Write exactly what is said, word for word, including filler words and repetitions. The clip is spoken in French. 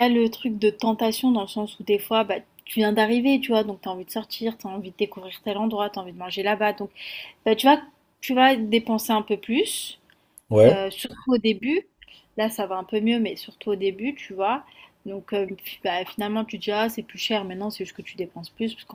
a le truc de tentation dans le sens où des fois, bah, tu viens d'arriver, tu vois, donc tu as envie de sortir, tu as envie de découvrir tel endroit, tu as envie de manger là-bas. Donc, bah, tu vas, tu vas dépenser un peu plus, Ouais. euh, surtout au début. Là, ça va un peu mieux, mais surtout au début, tu vois. Donc, euh, fi- bah, finalement, tu te dis, ah, c'est plus cher, mais non, c'est juste que tu dépenses plus, parce